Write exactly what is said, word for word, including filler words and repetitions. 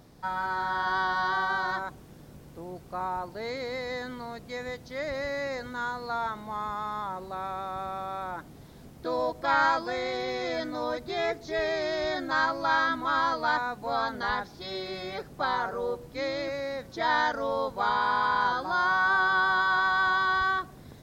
Ту калину дівчина ламала, ту калину дівчина ламала, вона всіх парубків чарувала.